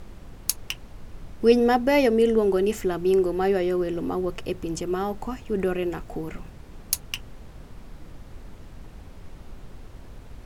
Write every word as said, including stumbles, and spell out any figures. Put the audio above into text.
Winy mabeyo miluongo ni flamingo maywayo welo mawuok e pinje maoko yudore Nakuru.